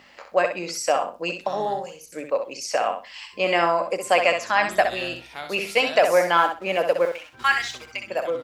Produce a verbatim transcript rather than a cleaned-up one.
what you sow. We always reap what we sow. You know, it's like at times that we we think that we're not, you know, that we're being punished. We think that we're